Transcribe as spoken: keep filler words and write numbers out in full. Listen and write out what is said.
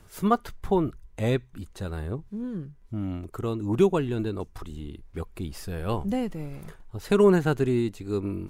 스마트폰 앱 있잖아요. 음. 음, 그런 의료 관련된 어플이 몇 개 있어요. 네네. 어, 새로운 회사들이 지금